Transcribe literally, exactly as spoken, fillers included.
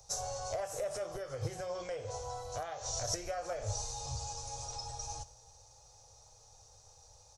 Ask F F Griffin. He's the one who made it. Alright, I'll see you guys later.